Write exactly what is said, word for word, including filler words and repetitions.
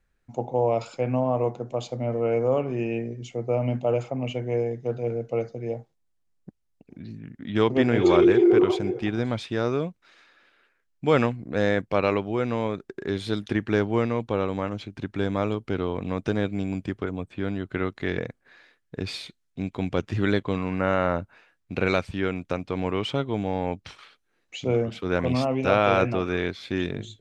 un poco ajeno a lo que pasa a mi alrededor y sobre todo a mi pareja, no sé qué, qué le parecería. Y- Yo ¿Tú qué opino piensas? igual, ¿eh? Pero sentir demasiado, bueno, eh, para lo bueno es el triple de bueno, para lo malo es el triple de malo, pero no tener ningún tipo de emoción yo creo que es incompatible con una relación tanto amorosa como pf, Sí, incluso de con una vida amistad o plena. de, sí,